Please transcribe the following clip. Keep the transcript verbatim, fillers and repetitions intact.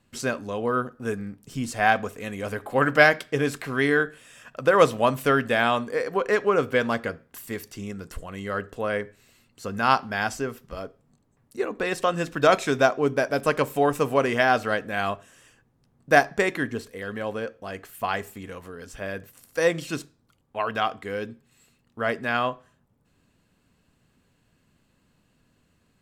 percent lower than he's had with any other quarterback in his career. There was one third down. It, w- it would have been like a fifteen to twenty yard play. So not massive, but, you know, based on his production, that would that that's like a fourth of what he has right now. That Baker just airmailed it like five feet over his head. Things just are not good right now.